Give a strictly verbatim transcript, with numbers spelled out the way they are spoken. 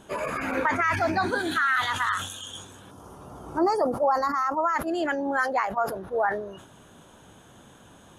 ประชาชนต้องพึ่งพาแหละค่ะมันไม่สมควรนะคะเพราะว่าที่นี่มันเมืองใหญ่พอสมควร